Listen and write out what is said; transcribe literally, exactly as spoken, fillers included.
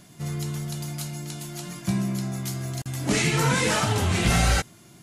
We were young.